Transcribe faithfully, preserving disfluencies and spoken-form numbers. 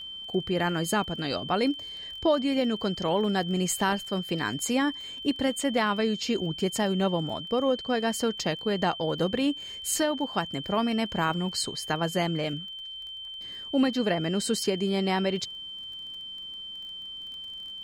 okupiranoj zapadnoj obali, podijeljenu kontrolu nad Ministarstvom financija i predsjedavajući utjecaj u novom odboru od kojega se očekuje da odobri sveobuhvatne promjene pravnog sustava zemlje. U međuvremenu su Sjedinjene Američke